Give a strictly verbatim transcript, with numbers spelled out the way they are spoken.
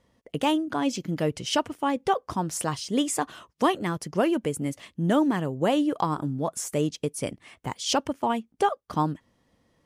Again, guys, you can go to shopify.com slash Lisa right now to grow your business no matter where you are and what stage it's in. That's shopify.com